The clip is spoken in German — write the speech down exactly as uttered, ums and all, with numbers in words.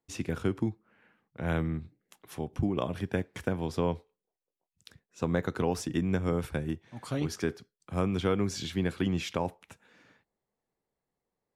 riesigen Kübel ähm, von Pool-Architekten, die so, so mega grosse Innenhöfe haben. Okay. Und es sieht schön aus, es ist wie eine kleine Stadt.